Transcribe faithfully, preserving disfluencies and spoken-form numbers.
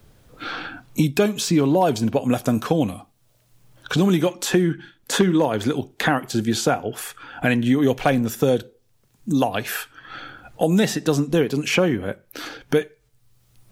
You don't see your lives in the bottom left-hand corner. Because normally you've got two two lives, little characters of yourself, and then you're playing the third life. On this, it doesn't do it. It doesn't show you it. But